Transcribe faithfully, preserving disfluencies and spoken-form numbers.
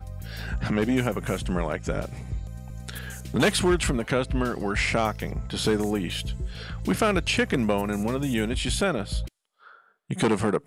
Maybe you have a customer like that. The next words from the customer were shocking, to say the least. We found a chicken bone in one of the units you sent us. You could have heard a